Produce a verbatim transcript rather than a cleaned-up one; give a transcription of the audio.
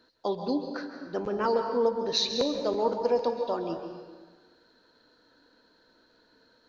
El duc demanà la col·laboració de l'orde teutònic.